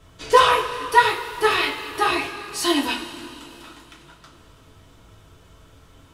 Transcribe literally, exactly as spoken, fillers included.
Die! Die! Die! Die! Son of a...